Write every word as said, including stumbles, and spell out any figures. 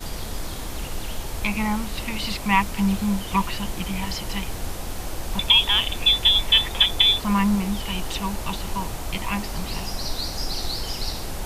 Jeg kan nærmest fysisk mærke panikken vokser i det her citat. Så mange mennesker i et tog også får et angstanfald.